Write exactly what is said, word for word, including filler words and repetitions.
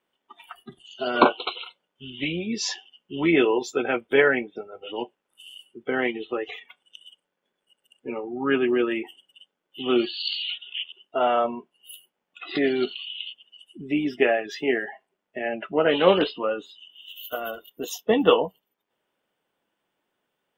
uh, these wheels that have bearings in the middle, the bearing is like, you know, really, really loose, um, to these guys here. And what I noticed was uh, the spindle